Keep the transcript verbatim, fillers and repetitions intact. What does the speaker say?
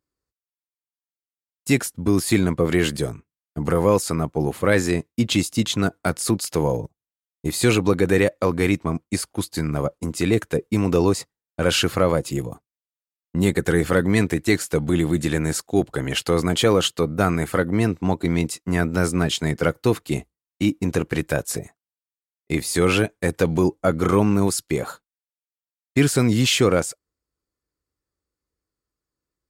Текст был сильно поврежден, обрывался на полуфразе и частично отсутствовал. И все же благодаря алгоритмам искусственного интеллекта им удалось расшифровать его. Некоторые фрагменты текста были выделены скобками, что означало, что данный фрагмент мог иметь неоднозначные трактовки и интерпретации. И все же это был огромный успех. Пирсон еще раз